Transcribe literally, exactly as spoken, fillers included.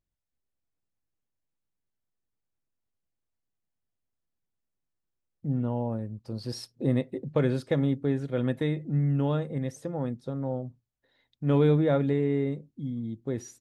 No, entonces, en e- por eso es que a mí, pues realmente no, en este momento no, no veo viable y pues